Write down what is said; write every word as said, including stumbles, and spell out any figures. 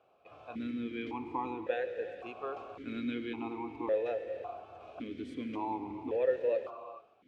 And then there'll be one farther back that's deeper, and then there'll be another one to our left. And we'll just swim to all of them. The water's a lot